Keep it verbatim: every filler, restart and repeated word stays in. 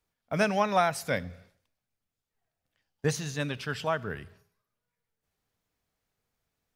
And then one last thing. This is in the church library.